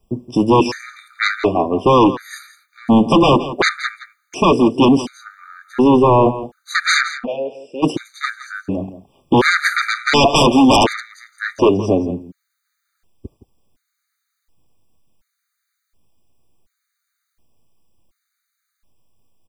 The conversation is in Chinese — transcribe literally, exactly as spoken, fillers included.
直接就好了。所以，你这个确实点起，就是说，呃，实体的，你要带去牙健身。